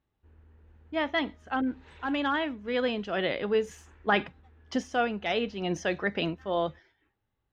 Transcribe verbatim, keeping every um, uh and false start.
Yeah, thanks. Um, I mean, I really enjoyed it. It was like just so engaging and so gripping for